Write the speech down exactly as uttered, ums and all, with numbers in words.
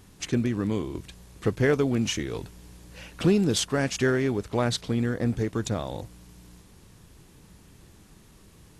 which can be removed. Prepare the windshield. Clean the scratched area with glass cleaner and paper towel.